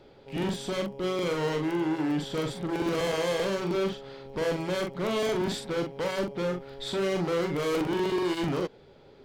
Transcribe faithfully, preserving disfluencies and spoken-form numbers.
Τις απεωρείς τριάδες, πανακάριστε Πάτερ σε μεγαλύνω.